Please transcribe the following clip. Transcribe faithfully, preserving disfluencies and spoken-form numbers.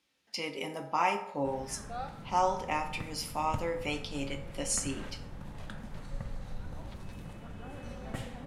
in the by-polls held after his father vacated the seat.